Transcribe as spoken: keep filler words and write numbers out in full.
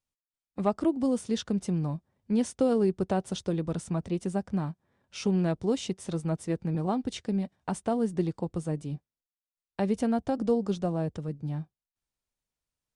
Вокруг было слишком темно, не стоило и пытаться что-либо рассмотреть из окна, шумная площадь с разноцветными лампочками осталась далеко позади. А ведь она так долго ждала этого дня.